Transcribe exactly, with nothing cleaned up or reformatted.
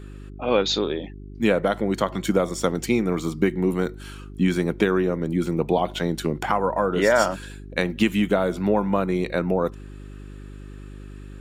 Oh, absolutely. Yeah, back when we talked in two thousand seventeen, there was this big movement using Ethereum and using the blockchain to empower artists yeah. and give you guys more money and more